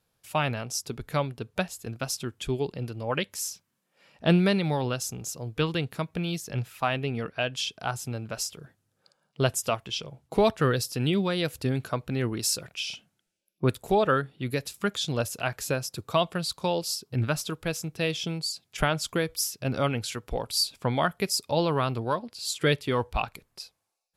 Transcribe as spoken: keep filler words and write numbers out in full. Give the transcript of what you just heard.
finance to become the best investor tool in the Nordics, and many more lessons on building companies and finding your edge as an investor. Let's start the show. Quartr is the new way of doing company research. With Quartr, you get frictionless access to conference calls, investor presentations, transcripts, and earnings reports from markets all around the world straight to your pocket.